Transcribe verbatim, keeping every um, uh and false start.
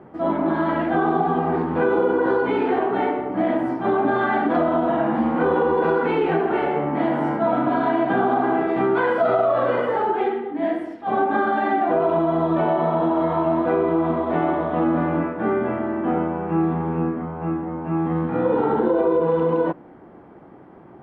For my Lord, who will be a witness? For my Lord, who will be a witness? For my Lord, my soul is a witness for my Lord. Ooh.